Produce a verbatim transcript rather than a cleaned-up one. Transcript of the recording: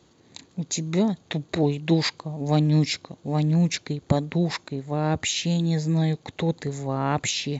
у тебя тупой душка вонючка вонючкой подушкой вообще не знаю кто ты вообще